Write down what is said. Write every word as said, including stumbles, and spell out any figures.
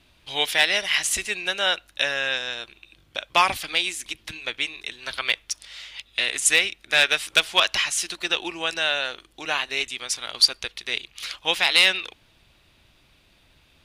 هو فعليا حسيت ان انا آه، ب- بعرف اميز جدا ما بين النغمات. آه، ازاي ده ده في ده في وقت حسيته كده، اقول وانا اولى اعدادي مثلا او ستة ابتدائي. هو فعليا